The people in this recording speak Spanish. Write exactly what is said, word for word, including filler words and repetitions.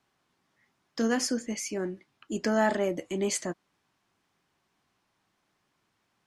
Toda sucesión y toda red en esta